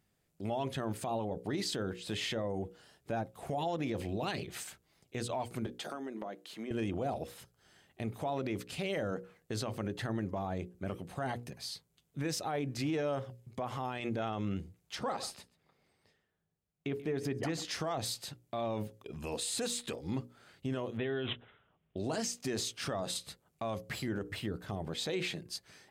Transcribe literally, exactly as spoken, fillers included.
long-term follow-up research to show that quality of life is often determined by community wealth, and quality of care is often determined by medical practice. This idea behind um, trust, if there's a yeah. distrust of the system, you know, there's less distrust of peer-to-peer conversations.